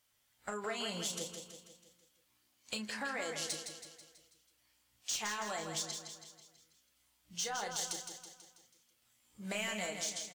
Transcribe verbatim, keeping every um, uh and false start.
arranged, encouraged, challenged, judged, managed,